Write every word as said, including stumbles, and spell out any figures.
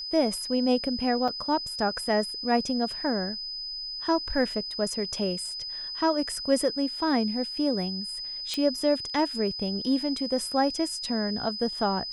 this we may compare what Klopstock says, writing of her. How perfect was her taste, how exquisitely fine her feelings. She observed everything, even to the slightest turn of the thought.